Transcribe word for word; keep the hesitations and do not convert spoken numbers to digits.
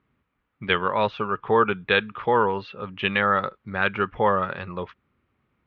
There were also recorded dead corals of genera "Madrepora" and "Lophidium".